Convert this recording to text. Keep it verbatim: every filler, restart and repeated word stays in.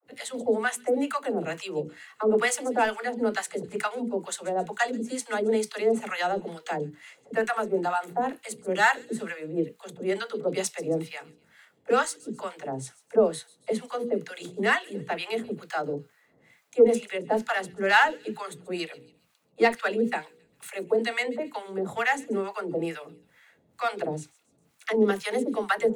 es un juego más técnico que narrativo. Aunque puedes encontrar algunas notas que explican un poco sobre el apocalipsis, no hay una historia desarrollada como tal. Se trata más bien de avanzar, explorar y sobrevivir, construyendo tu propia experiencia. Pros y contras. Pros. Es un concepto original y está bien ejecutado. Tienes libertad para explorar y construir. Y actualizan frecuentemente con mejoras y nuevo contenido. Contras. Animaciones y combates